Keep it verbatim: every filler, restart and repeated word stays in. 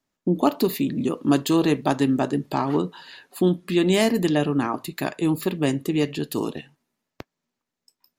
Un quarto figlio, maggiore Baden-Baden-Powell, fu un pioniere dell'aeronautica e un fervente viaggiatore.